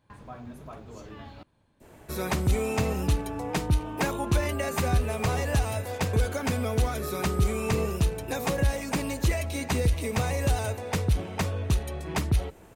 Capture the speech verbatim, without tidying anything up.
สบายเนื้อสบายตัวเลยนะครับnakupenda sana my love weka mimi once on you na furahi ukinicheki cheki my love